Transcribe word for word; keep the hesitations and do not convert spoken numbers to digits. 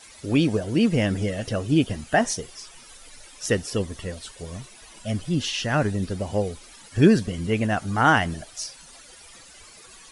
"We will leave him here till he confesses," said Silvertail Squirrel, and he shouted into the hole, "Who's been digging up my nuts?"